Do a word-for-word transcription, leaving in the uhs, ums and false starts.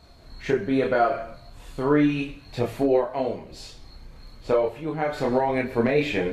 should be about three to four ohms. So if you have some wrong information,